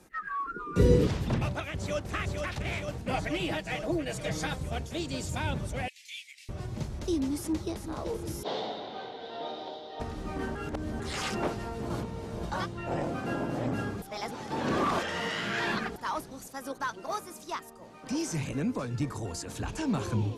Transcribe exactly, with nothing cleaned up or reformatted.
Operation Taschenabwehr. Noch nie hat ein Huhn es geschafft, von Tweedys Farm zu entfliehen. Wir müssen hier raus. Der Ausbruchsversuch war ein großes Fiasko. Diese Hennen wollen die große Flatter machen.